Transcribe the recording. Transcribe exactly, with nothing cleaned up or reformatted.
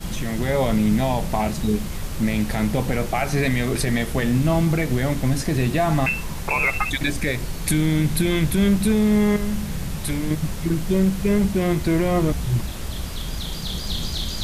Weón, y no, parce, me encantó, pero parce, se me, se me fue el nombre, weón, ¿cómo es que se llama? Otra canción es que tun, tun, tun, tun, tun, tun, tun, tun, tun, tun.